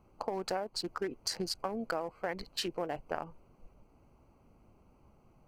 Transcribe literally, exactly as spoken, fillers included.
called her to greet his own girlfriend Chiboleta.